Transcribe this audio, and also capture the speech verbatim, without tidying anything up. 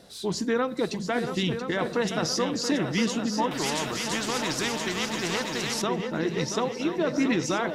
considerando que a atividade fim é a prestação de serviço de mão de obra. Visualizei o perigo de retenção, a retenção inviabilizar